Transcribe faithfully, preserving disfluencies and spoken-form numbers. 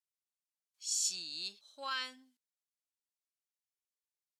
喜欢